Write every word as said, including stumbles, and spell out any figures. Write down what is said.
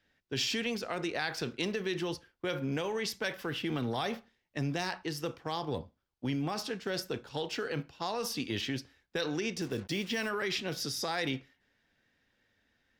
The shootings are the acts of individuals who have no respect for human life, and that is the problem. We must address the culture and policy issues that lead to the degeneration of society